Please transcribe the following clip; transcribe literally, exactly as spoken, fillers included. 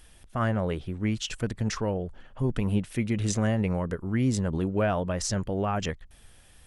Finally, he reached for the control, hoping he'd figured his landing orbit reasonably well by simple logic.